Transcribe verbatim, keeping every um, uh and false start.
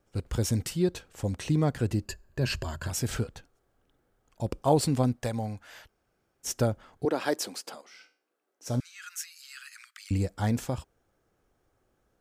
wird präsentiert vom Klimakredit der Sparkasse Fürth. Ob Außenwanddämmung oder Heizungstausch. Sanieren Sie Ihre Immobilie einfach